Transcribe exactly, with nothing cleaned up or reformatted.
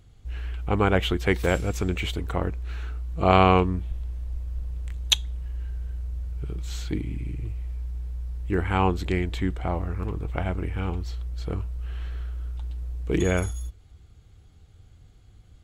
I might actually take that. That's an interesting card. Um, let's see. Your hounds gain two power. I don't know if I have any hounds. So, but yeah.